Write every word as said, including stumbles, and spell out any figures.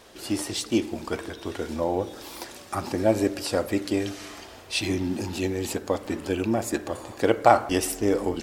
Și se știe cu încărcătură nouă, antrenează pe cea veche și în, în genere se poate dărâma, se poate crăpa. Este o